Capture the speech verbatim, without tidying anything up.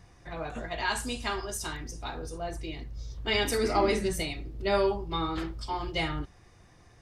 however, had asked me countless times if I was a lesbian. My answer was always the same. No, Mom, calm down.